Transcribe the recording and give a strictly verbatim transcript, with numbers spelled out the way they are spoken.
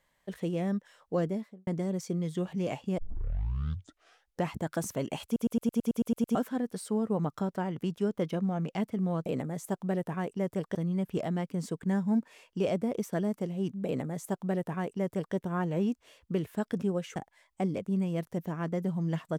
الخيام وداخل مدارس النزوح لإحياء تحت قصف الاحتلال. أظهرت الصور ومقاطع الفيديو تجمع مئات المواطنين بينما استقبلت عائلات القطاعين في أماكن سكناهم لأداء صلاة العيد بينما استقبلت عائلات القطاع العيد بالفقد والشفاء الذين يرتفع عددهم لحظة